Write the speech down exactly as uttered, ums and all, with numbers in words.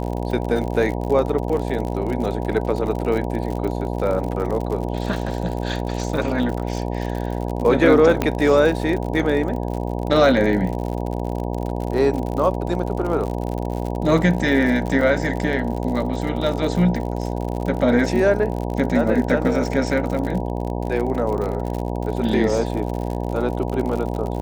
setenta y cuatro por ciento. Uy, no sé qué le pasa al otro veinticinco por ciento. Están re locos. Están re locos. Oye, brother, ¿qué te iba a decir? Dime, dime. No, dale, dime. Eh, no, dime tú primero. No, que te, te iba a decir que jugamos las dos últimas. ¿Te parece? Sí, dale. Que tengo dale, ahorita dale, cosas dale. que hacer también. De una, brother. Eso Listo. Te iba a decir. Dale tú primero entonces.